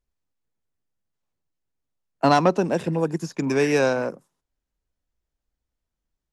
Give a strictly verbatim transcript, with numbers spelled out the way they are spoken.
انا عامه اخر مره جيت اسكندريه